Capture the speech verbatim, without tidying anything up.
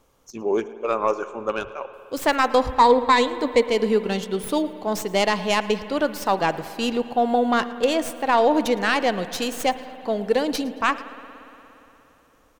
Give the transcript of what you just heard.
desenvolver, que para nós é fundamental. O senador Paulo Paim, do P T do Rio Grande do Sul, considera a reabertura do Salgado Filho como uma extraordinária notícia com grande impacto